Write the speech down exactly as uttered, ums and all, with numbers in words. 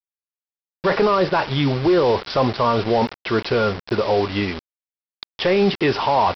Recognize that you will sometimes want to return to the old you. Change is hard,